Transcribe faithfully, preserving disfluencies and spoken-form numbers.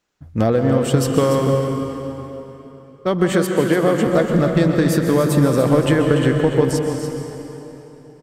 No ale mimo wszystko, kto by się spodziewał, że tak w napiętej sytuacji na Zachodzie będzie kłopot z